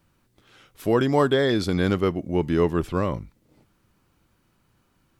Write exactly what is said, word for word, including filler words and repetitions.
Forty more days and Nineveh will be overthrown.